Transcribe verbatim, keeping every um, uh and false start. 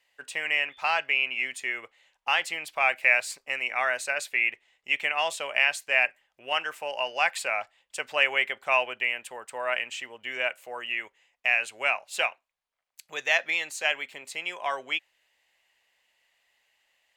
For TuneIn, Podbean, YouTube, iTunes Podcasts, and the R S S feed. You can also ask that wonderful Alexa to play Wake Up Call with Dan Tortora, and she will do that for you as well. So, with that being said, we continue our week.